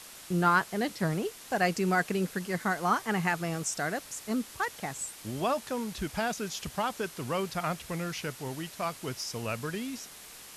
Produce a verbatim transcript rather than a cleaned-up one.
not an attorney, but I do marketing for Gearhart Law, and I have my own startups and podcasts. Welcome to Passage to Profit, the road to entrepreneurship, where we talk with celebrities,